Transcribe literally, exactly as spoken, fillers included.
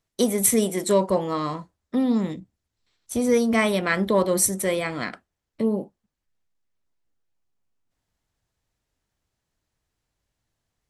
一直吃一直做工哦。嗯，其实应该也蛮多都是这样啦。嗯